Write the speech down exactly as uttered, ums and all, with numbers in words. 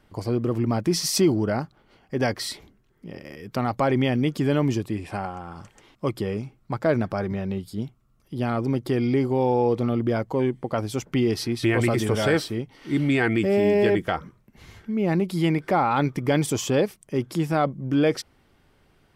Θα τον προβληματίσει σίγουρα. Εντάξει. Ε, το να πάρει μια νίκη δεν νομίζω ότι θα. Οκ. Okay. Μακάρι να πάρει μια νίκη. Για να δούμε και λίγο τον Ολυμπιακό υποκαθεστώς πίεσης. Μια νίκη στο ΣΕΦ ή μια νίκη ε, γενικά. Μια νίκη γενικά. Αν την κάνει στο ΣΕΦ, εκεί θα μπλέξει